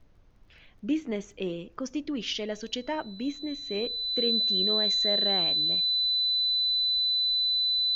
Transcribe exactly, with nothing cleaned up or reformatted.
Business E costituisce la società Business E Trentino S R L.